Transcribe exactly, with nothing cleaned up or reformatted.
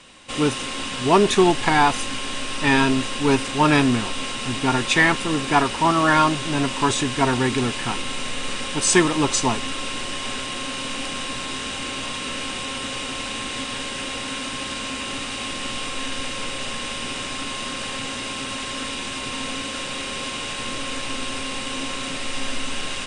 with one tool path and with one end mill. We've got our chamfer, we've got our corner round, and then of course we've got our regular cut. Let's see what it looks like.